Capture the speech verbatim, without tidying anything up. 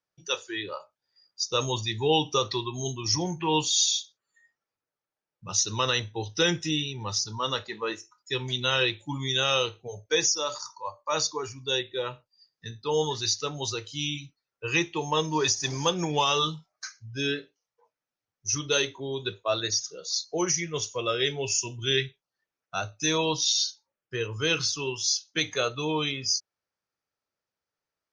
quinta-feira. Estamos de volta, todo mundo juntos. Uma semana importante, uma semana que vai terminar e culminar com o Pesach, com a Páscoa judaica. Então, nós estamos aqui retomando este manual de judaico de palestras. Hoje nós falaremos sobre ateus, perversos, pecadores.